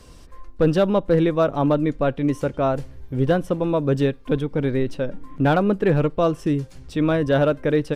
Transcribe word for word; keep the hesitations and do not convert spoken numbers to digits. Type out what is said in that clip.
પંજાબમાં પહેલીવાર આમ આદમી પાર્ટીની સરકાર વિધાનસભામાં બજેટ રજૂ કરી રહી છે। નાણામંત્રી હરપાલસિંહ ચીમાએ જાહેરાત કરી છે